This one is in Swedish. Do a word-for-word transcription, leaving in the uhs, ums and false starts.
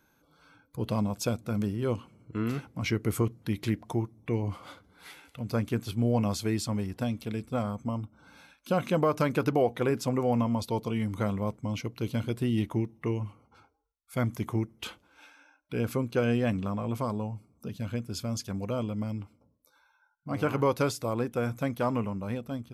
på ett annat sätt än vi gör. Mm. Man köper fyrtio klippkort och de tänker inte månadsvis som vi tänker lite där. Att man kanske kan börja tänka tillbaka lite som det var när man startade gym själv. Att man köpte kanske tio kort och femtio kort. Det funkar i England i alla fall och det kanske inte är svenska modeller men man kanske bör testa lite, tänka annorlunda helt enkelt.